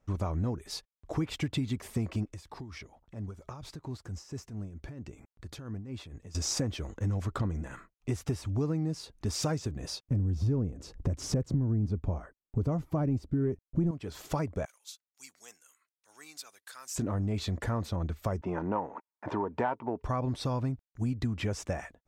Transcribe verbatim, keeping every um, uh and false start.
without notice. Quick strategic thinking is crucial, and with obstacles consistently impending, determination is essential in overcoming them. It's this willingness, decisiveness, and resilience that sets Marines apart. With our fighting spirit, we don't just fight battles, we win them. Marines are the constant our nation counts on to fight the unknown, and through adaptable problem solving, we do just that.